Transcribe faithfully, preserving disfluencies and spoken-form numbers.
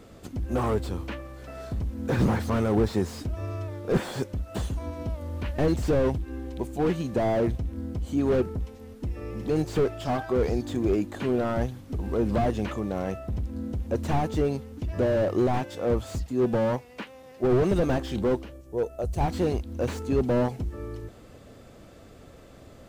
Naruto. That's my final wishes. And so, before he died, he would insert chakra into a kunai, a Raijin kunai, attaching the latch of steel ball. Well, one of them actually broke. Well, attaching a steel ball